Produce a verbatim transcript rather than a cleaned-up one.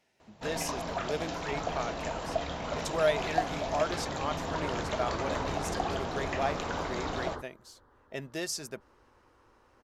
This is the Live and Create podcast. It's where I interview artists and entrepreneurs about what it means to live a great life and create great things. And this is the